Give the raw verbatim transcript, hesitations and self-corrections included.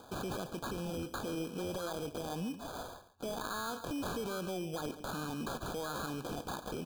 this opportunity to reiterate again, there are considerable wait times for a home care tattoo.